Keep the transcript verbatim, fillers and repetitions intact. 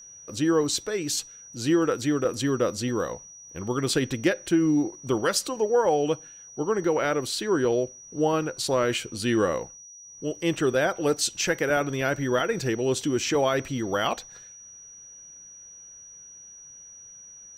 zero space zero dot zero dot zero dot zero. And we're going to say to get to the rest of the world, we're going to go out of serial one slash zero. We'll enter that. Let's check it out in the I P routing table. Let's do a show I P route.